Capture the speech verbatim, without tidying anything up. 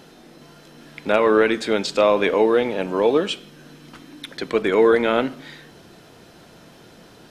Now we're ready to install the O-ring and rollers. To put the O-ring on,